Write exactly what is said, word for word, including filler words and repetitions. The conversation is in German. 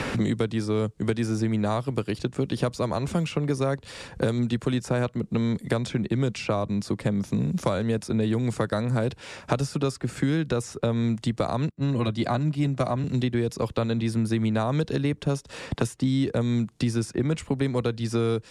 über diese, über diese Seminare berichtet wird. Ich habe es am Anfang schon gesagt, ähm, die Polizei hat mit einem ganz schönen Image-Schaden zu kämpfen, vor allem jetzt in der jungen Vergangenheit. Hattest du das Gefühl, dass ähm, die Beamten oder die angehenden Beamten, die du jetzt auch dann in diesem Seminar miterlebt hast, dass die ähm, dieses Image-Problem oder diese